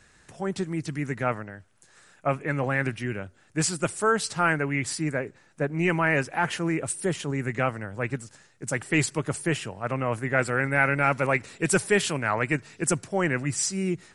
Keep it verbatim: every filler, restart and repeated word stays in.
appointed me to be the governor of in the land of Judah. This is the first time that we see that, that Nehemiah is actually officially the governor. Like it's it's like Facebook official. I don't know if you guys are in that or not, but like it's official now. Like it, it's appointed. We see